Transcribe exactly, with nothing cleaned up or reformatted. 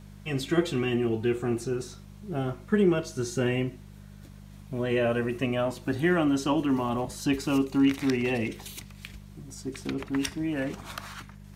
Instruction manual differences, uh, pretty much the same layout, everything else, but here on this older model, six oh three three eight, six oh three three eight,